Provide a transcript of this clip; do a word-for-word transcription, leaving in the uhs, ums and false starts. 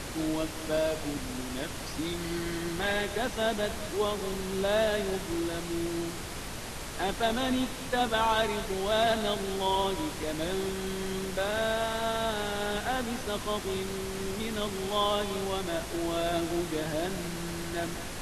توفى كل نفس ما كسبت وهم لا يظلمون أفمن اتبع رضوان الله كمن باء بسخط من الله ومأواه جهنم